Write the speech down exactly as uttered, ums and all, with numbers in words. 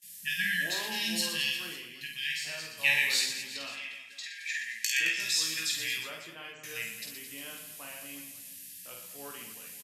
World War Three has already begun. Business leaders need to recognize this and begin planning accordingly.